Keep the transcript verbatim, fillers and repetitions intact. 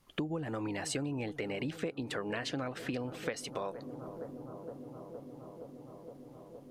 Tuvo la nominación en el Tenerife International Film Festival.